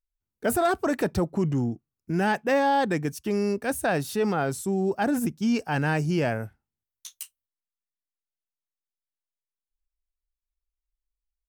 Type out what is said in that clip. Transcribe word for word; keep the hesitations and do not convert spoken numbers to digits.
Ƙasar Afirka ta Kudu na ɗaya daga cikin ƙasashe masu arziki a nahiyar.